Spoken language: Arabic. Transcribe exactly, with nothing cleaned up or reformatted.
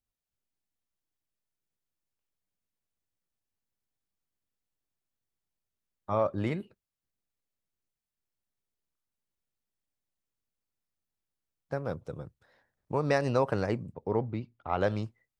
اه، ليل. تمام تمام. المهم يعني ان هو كان لعيب اوروبي عالمي.